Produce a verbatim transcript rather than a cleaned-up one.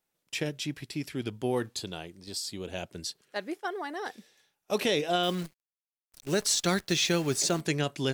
ChatGPT through the board tonight and just see what happens. That'd be fun. Why not? Okay, um, let's start the show with something uplifting.